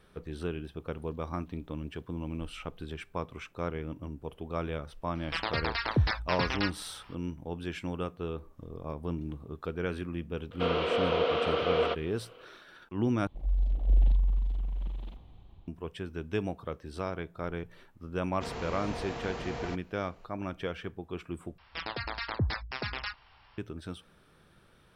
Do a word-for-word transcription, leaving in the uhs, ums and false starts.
despre care vorbea Huntington începând în o mie nouă sute șaptezeci și patru și care în, în Portugalia, Spania și care au ajuns în optzeci și nouă odată, având căderea zidului Berlinului și în Europa Centrală și de Est, lumea un proces de democratizare care dădea mari speranțe, ceea ce îi permitea cam în aceeași epocă și lui Foucault în sensul